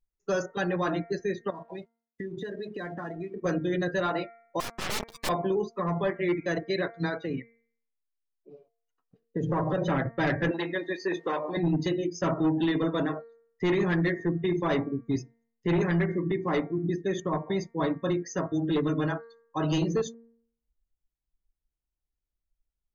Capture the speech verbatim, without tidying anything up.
Discuss करने वाले किस स्टॉक में फ्यूचर में क्या टारगेट बनते हुए नजर आ रहे हैं और स्टॉप लॉस कहां पर ट्रेड करके रखना चाहिए। स्टॉक का चार्ट पैटर्न देखें तो इस स्टॉक में नीचे की एक सपोर्ट लेवल बना three hundred fifty five rupees three hundred fifty five rupees के स्टॉक में इस पॉइंट पर एक सपोर्ट लेवल बना और यहीं से